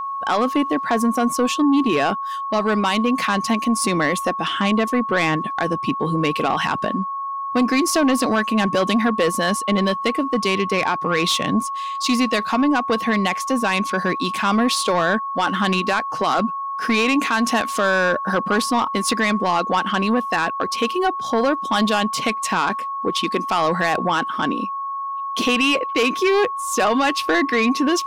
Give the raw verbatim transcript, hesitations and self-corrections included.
elevate their presence on social media while reminding content consumers that behind every brand are the people who make it all happen. When Greenstone isn't working on building her business and in the thick of the day-to-day operations, she's either coming up with her next design for her e-commerce store, want honey dot club, creating content for her personal Instagram blog, Want Honey With That, or taking a polar plunge on TikTok, which you can follow her at Want Honey. Katie, thank you so much for agreeing to this